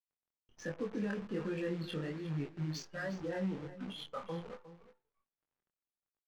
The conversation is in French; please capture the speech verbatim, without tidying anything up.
Sa popularité rejaillit sur la ligne et le Sky gagne en plus par contre.